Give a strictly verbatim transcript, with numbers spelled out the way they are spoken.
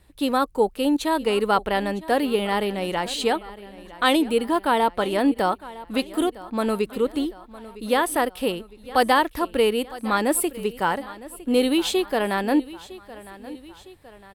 किंवा कोकेनच्या गैरवापरानंतर येणारे नैराश्य आणि दीर्घकाळापर्यंत विकृत मनोविकृती यासारखे पदार्थप्रेरित मानसिक विकार निर्विषीकरणानंतर